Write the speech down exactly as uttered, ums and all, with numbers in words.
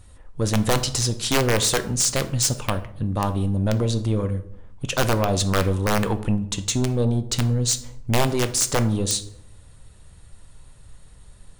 was invented to secure a certain stoutness of heart and body in the members of the order, which otherwise might have lain open to too many timorous, merely abstemious